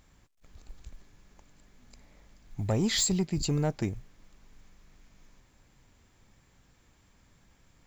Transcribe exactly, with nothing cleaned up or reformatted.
боишься ли ты темноты